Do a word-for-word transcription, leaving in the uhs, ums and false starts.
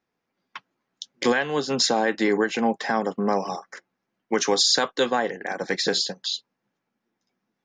Glen was inside the original town of Mohawk, which was subdivided out of existence.